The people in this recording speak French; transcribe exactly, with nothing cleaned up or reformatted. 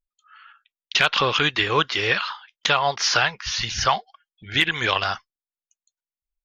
quatre rue des Audières, quarante-cinq, six cents, Villemurlin